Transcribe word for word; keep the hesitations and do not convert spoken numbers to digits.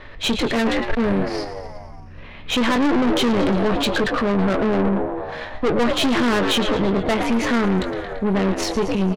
She took out her purse. She hadn't much in it of what she could call her own, but what she had she put into Bessie's hand without speaking.